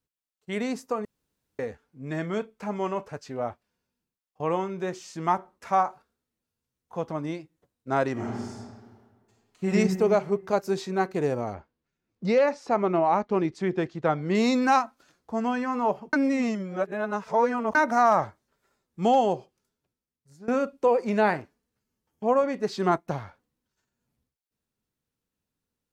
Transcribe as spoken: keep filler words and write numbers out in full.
キリストに眠った者たちは滅んでしまったことになります。キリストが復活しなければ、イエス様の後についてきたみんな、この世の犯人、この世のがもうずっといない。滅びてしまった。